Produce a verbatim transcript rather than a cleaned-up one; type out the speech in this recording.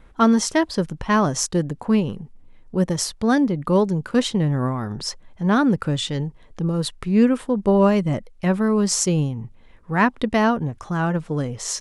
On the steps of the palace stood the queen, with a splendid golden cushion in her arms, and on the cushion the most beautiful boy that ever was seen, wrapped about in a cloud of lace.